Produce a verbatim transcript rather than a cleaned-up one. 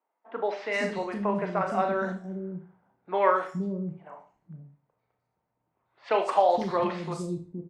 sins? Will we focus on other more, you know, so-called gross